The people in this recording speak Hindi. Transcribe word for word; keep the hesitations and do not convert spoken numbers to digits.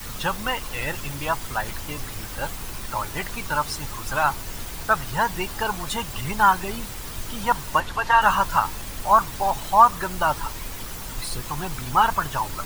जब मैं एयर इंडिया फ्लाइट के भीतर टॉयलेट की तरफ से गुजरा तब यह देखकर मुझे घिन आ गई कि यह बचबचा रहा था और बहुत गंदा था। इससे तो मैं बीमार पड़ जाऊंगा।